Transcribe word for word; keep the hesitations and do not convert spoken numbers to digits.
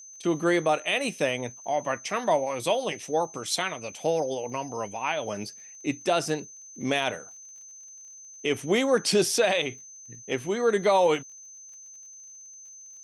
to agree about anything, oh, but Timbo is only four percent of the total number of Iowans. It doesn't matter. If we were to say, if we were to go